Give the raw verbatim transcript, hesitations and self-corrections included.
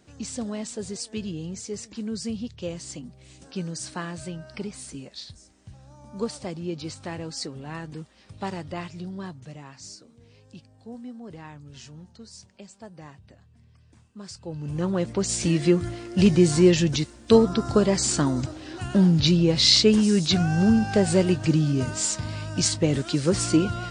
E são essas experiências que nos enriquecem, que nos fazem crescer. Gostaria de estar ao seu lado para dar-lhe um abraço e comemorarmos juntos esta data. Mas como não é possível, lhe desejo de todo o coração um dia cheio de muitas alegrias. Espero que você